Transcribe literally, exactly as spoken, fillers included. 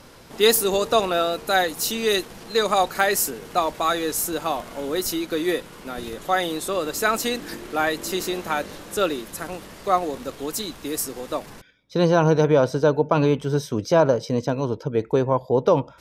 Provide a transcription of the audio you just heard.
跌时活动呢，在七月六号开始到八月四号，哦，为期一个月。那也欢迎所有的乡亲来七星潭这里参观我们的国际跌时活动。新店乡特代表示，再过半个月就是暑假了，新店乡公所特别规划活动，